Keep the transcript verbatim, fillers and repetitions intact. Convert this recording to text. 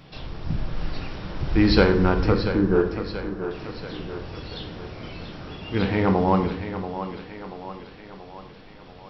These I have not touched either. I'm going to hang them along and hang them along and hang them along and hang them along and hang them along.